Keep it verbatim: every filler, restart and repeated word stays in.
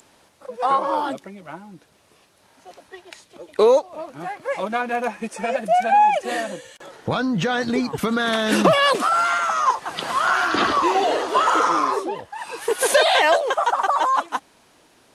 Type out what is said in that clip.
Oh, I'll bring it round. Is that the biggest stick? Oh. Oh, oh. oh no, no, no, turn, turn, turn. One giant leap for man. Phil!